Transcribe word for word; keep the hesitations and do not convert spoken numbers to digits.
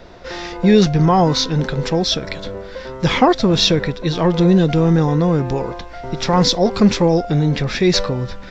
U S B mouse and control circuit. The heart of the circuit is Arduino Duo Melanoe board. It runs all control and interface code